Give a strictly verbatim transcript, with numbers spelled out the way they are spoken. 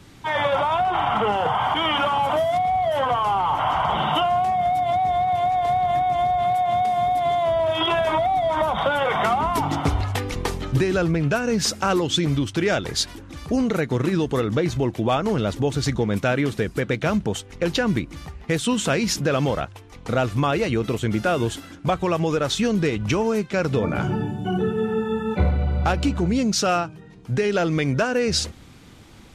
Del Almendares a los Industriales, un recorrido por el béisbol cubano en las voces y comentarios de Pepe Campos, el Chambi, Jesús Saiz de la Mora, Ralph Maya y otros invitados, bajo la moderación de Joe Cardona. Aquí comienza Del Almendares